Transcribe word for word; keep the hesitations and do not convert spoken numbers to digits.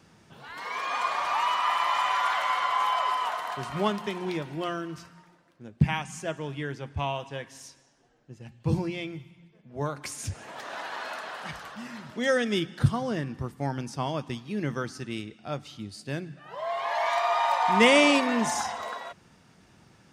There's one thing we have learned in the past several years of politics, is that bullying works. We are in the Cullen Performance Hall at the University of Houston. Names